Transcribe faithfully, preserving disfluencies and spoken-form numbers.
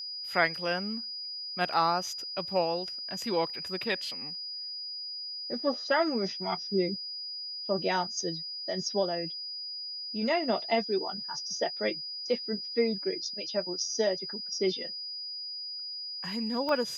Franklin? Matt asked, appalled, as he walked into the kitchen. It was sandwich, Matthew, Froggy answered, then swallowed. You know not everyone has to separate different food groups from each other with surgical precision. I know what a